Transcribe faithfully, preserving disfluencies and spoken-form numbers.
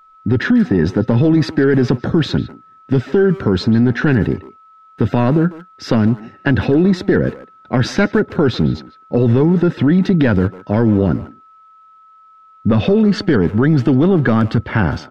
The truth is that the Holy Spirit is a person, the third person in the Trinity. The Father, Son, and Holy Spirit are separate persons, although the three together are one. The Holy Spirit brings the will of God to pass